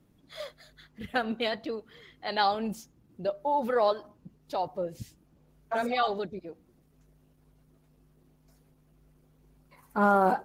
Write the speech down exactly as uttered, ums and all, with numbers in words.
Ramya to announce the overall toppers. Ramya, over to you. Uh,